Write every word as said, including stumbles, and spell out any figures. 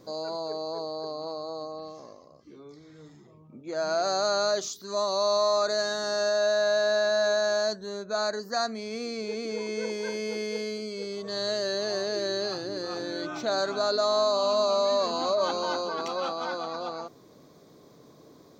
گشت وارد بر زمین کربلا